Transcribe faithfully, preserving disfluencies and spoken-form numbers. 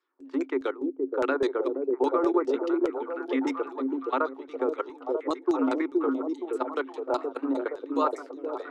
ಜಿಂಕೆಗಳು, ಕಡವೆಗಳು, ಹೊಗಳುವ ಜಿಂಕೆಗಳು, ಗಿಳಿಗಳು, ಮರಕುಟಿಕಗಳು ಮತ್ತು ನವಿಲುಗಳು ಸಂರಕ್ಷಿತ ಅರಣ್ಯಗಳಲ್ಲಿ ವಾಸಿಸುತ್ತವೆ.